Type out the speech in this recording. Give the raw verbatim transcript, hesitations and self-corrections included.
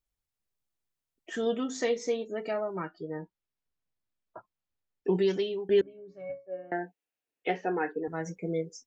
Tudo sem sair daquela máquina. O Billy, o Billy usa essa, essa máquina, basicamente.